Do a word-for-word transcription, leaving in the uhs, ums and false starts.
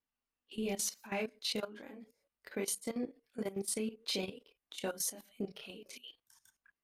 He has five children: Kristen, Lindsay, Jake, Joseph, and Katie.